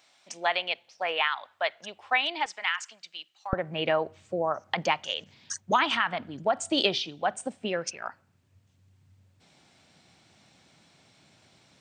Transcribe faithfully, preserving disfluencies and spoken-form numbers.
letting it play out. But Ukraine has been asking to be part of NATO for a decade. Why haven't we? What's the issue? What's the fear here?